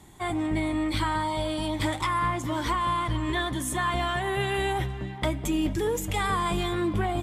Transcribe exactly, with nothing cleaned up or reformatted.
High, her eyes will hide another desire, a deep blue sky embrace.